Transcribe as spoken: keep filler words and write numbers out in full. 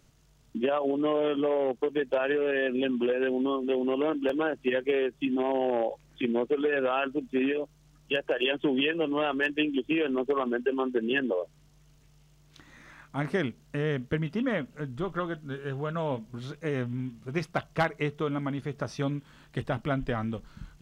ya uno de los propietarios del emblema, de uno de uno de los emblemas decía que si no si no se le da el subsidio ya estarían subiendo nuevamente, inclusive no solamente manteniendo. Ángel, eh, permitime, yo creo que es bueno eh, destacar esto en la manifestación que estás planteando.